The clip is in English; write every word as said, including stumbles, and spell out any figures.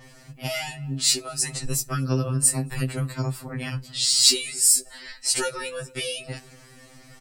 and she moves into this bungalow in San Pedro, California. She's struggling with being